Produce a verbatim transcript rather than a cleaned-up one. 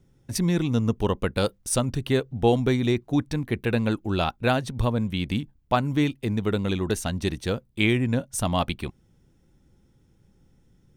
കശ്മീരിൽനിന്ന് പുറപ്പെട്ട് സന്ധ്യയ്ക്ക് ബോംബെയിലെ കൂറ്റൻ കെട്ടിടങ്ങൾ ഉള്ള രാജ്ഭവൻ വീഥി, പൻവേൽ എന്നിവിടങ്ങളിലൂടെ സഞ്ചരിച്ച് ഏഴിന് സമാപിക്കും